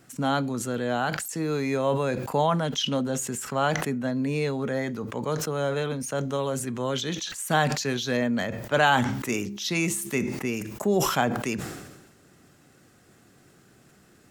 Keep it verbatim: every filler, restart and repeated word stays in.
snagu za reakciju i ovo je konačno da se shvati da nije u redu. Pogotovo ja velim, sad dolazi Božić, sad će žene prati, čistiti, kuhati,